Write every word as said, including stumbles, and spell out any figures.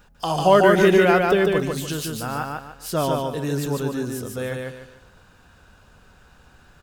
a harder, harder hitter, hitter out there, but he's just, just not. So, so it is what it is there.